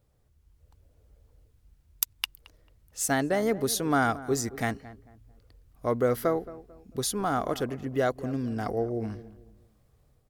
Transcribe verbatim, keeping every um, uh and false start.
Sandan yɛ bosom a odzi kan. Ɔbrɛfɛw, bosom a ɔtɔ do du biako no mu na wɔwoo mo.